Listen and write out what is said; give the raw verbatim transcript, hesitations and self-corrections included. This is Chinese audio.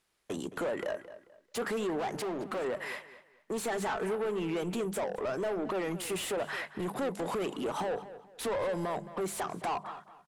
一个人，就可以挽救五个人。你想想，如果你原定走了，那五个人去世了，你会不会以后做噩梦会想到